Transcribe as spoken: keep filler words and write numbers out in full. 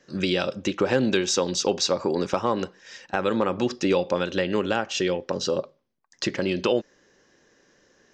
via Dick Hendersons observationer, för han, även om han har bott i Japan väldigt länge och lärt sig Japan, så tycker han ju inte om